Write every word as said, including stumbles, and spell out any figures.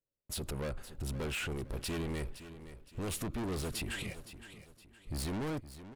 с большими потерями наступило затишье. Зимой